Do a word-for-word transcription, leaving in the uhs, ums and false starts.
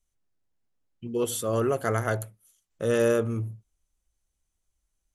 بص، اقول لك على حاجه.